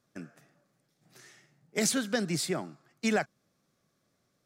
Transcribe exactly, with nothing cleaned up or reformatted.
Eso es bendición. Y la